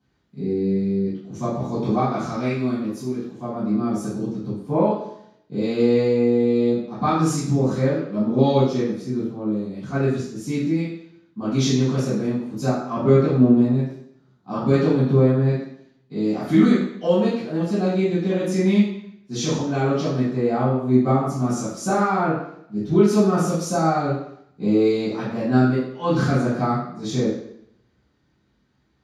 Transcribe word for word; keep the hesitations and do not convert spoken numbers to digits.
תקופה פחות טובה, ואחרינו הם יצאו לתקופה מדהימה וסגרו את הטופ ארבע. הפעם זה סיפור אחר, למרות שהם הפסידו אתמול אחד אפס לסיטי, מרגיש שניוקאסל בהם קבוצה הרבה יותר מאומנת, הרבה יותר מתואמת, אפילו עם עומק, אני רוצה להגיד יותר רציני, זה שיכולים להעלות שם את ארווי בארנס מהספסל, ואת ווילסון מהספסל, הגנה מאוד חזקה, זה ש...